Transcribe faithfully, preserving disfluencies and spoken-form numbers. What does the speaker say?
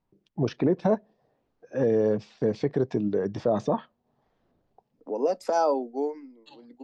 مشكلتها آه، في فكره الدفاع، صح؟ والله دفاع وجون.